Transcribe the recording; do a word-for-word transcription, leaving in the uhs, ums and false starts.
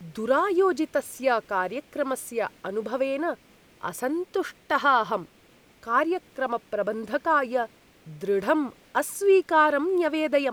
दुरायोजितस्य कार्यक्रमस्य अनुभवेन असन्तुष्टः अहम्, कार्यक्रमप्रबन्धकाय दृढम् अस्वीकारं न्यवेदयम्।